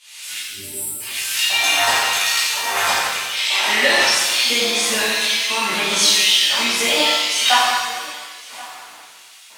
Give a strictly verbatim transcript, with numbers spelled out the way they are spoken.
Le délicieux, bon, le délicieux, usé, c'est pas.